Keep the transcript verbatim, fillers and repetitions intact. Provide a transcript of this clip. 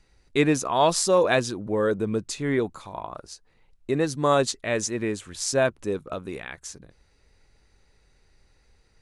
It is also, as it were, the material cause, inasmuch as it is receptive of the accident.